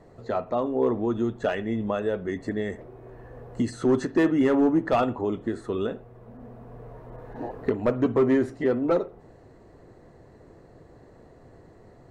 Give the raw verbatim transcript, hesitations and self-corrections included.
चाहता हूँ, और वो जो चाइनीज माजा बेचने की सोचते भी हैं वो भी कान खोल के सुन लें कि मध्य प्रदेश के अंदर